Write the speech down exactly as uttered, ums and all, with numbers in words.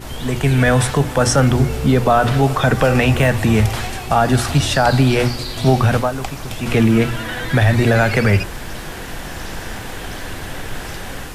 लेकिन मैं उसको पसंद हूँ ये बात वो घर पर नहीं कहती है। आज उसकी शादी है, वो घर वालों की खुशी के लिए मेहंदी लगा के बैठी।